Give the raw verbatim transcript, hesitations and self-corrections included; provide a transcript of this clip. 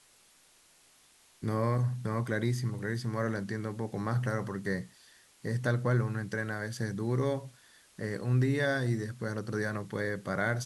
No, no, clarísimo, clarísimo. Ahora lo entiendo un poco más, claro, porque es tal cual, uno entrena a veces duro eh, un día y después al otro día no puede parar.